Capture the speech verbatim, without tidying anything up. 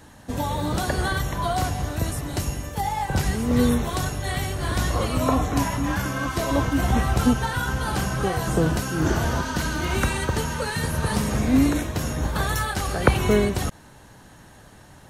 So cute. Like first.